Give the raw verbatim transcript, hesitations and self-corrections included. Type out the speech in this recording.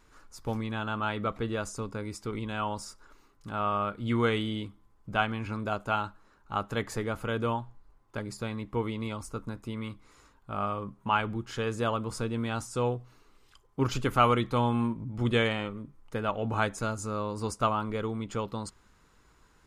spomínaná, má iba päť jazdcov, takisto Ineos, uh, U A E, Dimension Data a Trek Segafredo, takisto aj Nippovini, ostatné týmy uh, majú buď šesť alebo sedem jazdcov. Určite favoritom bude teda obhajca z, zo Stavangeru, Mitchelton.